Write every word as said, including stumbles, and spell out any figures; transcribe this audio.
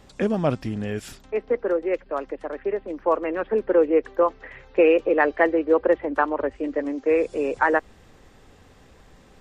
Eva Martínez. Este proyecto al que se refiere ese informe no es el proyecto que el alcalde y yo presentamos recientemente eh, a la